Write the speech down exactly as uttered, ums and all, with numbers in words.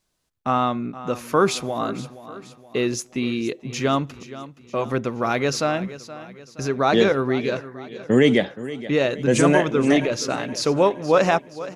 Um, the first one is the jump over the Raga sign. Is it Raga yes. or Riga? Riga. Riga. Yeah, the That's jump over the Riga sign. So what what happened?